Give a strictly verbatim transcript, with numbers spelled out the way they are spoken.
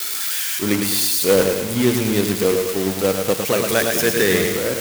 released uh, years and years ago called uh, The Plague City.